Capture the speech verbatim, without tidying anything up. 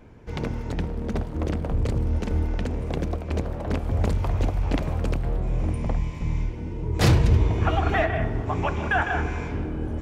항목해! 왕 멋진다!